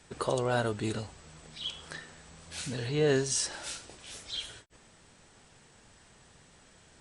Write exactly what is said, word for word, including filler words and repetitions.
The Colorado beetle. There he is.